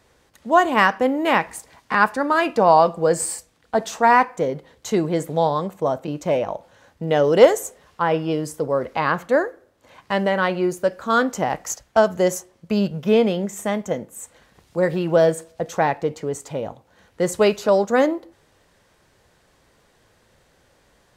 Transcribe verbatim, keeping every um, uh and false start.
What happened next after my dog was attracted to his long, fluffy tail? Notice I use the word after, and then I use the context of this beginning sentence where he was attracted to his tail. This way, children,